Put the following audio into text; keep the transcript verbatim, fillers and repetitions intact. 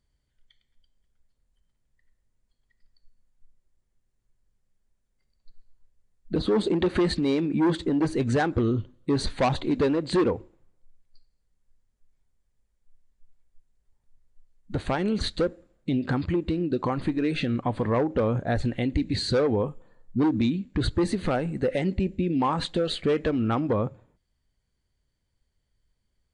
The source interface name used in this example is Fast Ethernet zero. The final step in completing the configuration of a router as an N T P server will be to specify the N T P master stratum number